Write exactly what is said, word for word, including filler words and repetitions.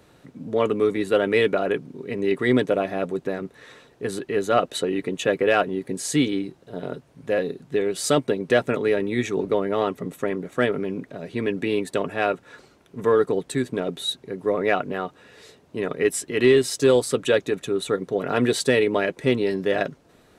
one of the movies that I made about it in the agreement that I have with them is is up, so you can check it out and you can see uh, that there's something definitely unusual going on from frame to frame. I mean, uh, human beings don't have vertical tooth nubs uh, growing out. Now, you know, it's it is still subjective to a certain point. I'm just stating my opinion that